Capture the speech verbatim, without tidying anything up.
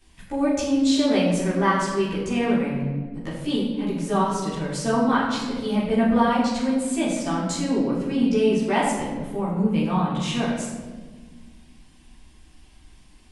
Fourteen shillings her last week at tailoring, but the fee had exhausted her so much that he had been obliged to insist on two or three days' respite before moving on to shirts.